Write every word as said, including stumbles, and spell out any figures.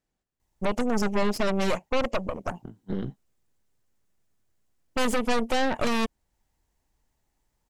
Botas no se pueden usar en medias cortas, ¿verdad? Uh-huh. Me hace falta eh,